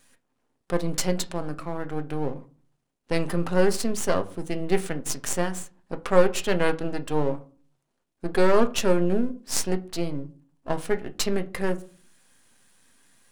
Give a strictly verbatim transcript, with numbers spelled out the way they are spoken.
but intent upon the corridor door, then composed himself with indifferent success, approached and opened the door. The girl Cho Nu slipped in, offered a timid curtsy